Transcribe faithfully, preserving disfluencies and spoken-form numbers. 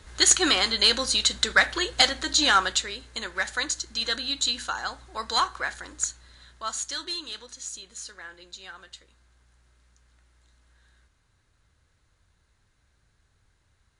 This command enables you to directly edit the geometry in a referenced D W G file or block reference, while still being able to see the surrounding geometry.